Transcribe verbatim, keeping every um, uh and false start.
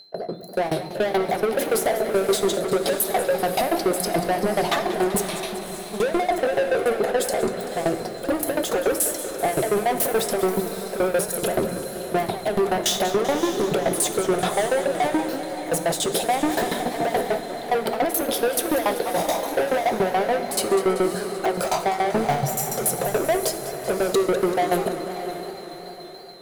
Right. And as a fifty percent relationship to a case that with a parenting standpoint, when that happens, you're not a very good person. Right? It's their choice. And everyone's first thing goes again. Right? And you don't shame them, you don't scream and holler at them as best you can. And honestly, kids react a whole lot more to a calm disappointment than they do in